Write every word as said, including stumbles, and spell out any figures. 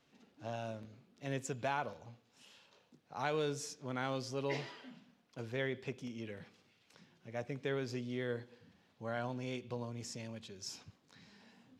Um, and it's a battle. I was, when I was little, a very picky eater. Like, I think there was a year where I only ate bologna sandwiches.